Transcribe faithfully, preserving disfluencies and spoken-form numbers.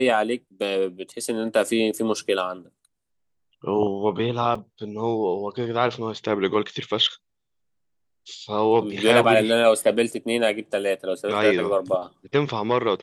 عليك ب- بتحس ان انت في في مشكله عندك. هو بيلعب ان هو هو كده كده عارف ان هو يستقبل جوال كتير فشخ، فهو بيقول لك على بيحاول. ان انا لو استقبلت اتنين هجيب تلاته، لو استقبلت تلاته هجيب ايوه، اربعه. بتنفع مره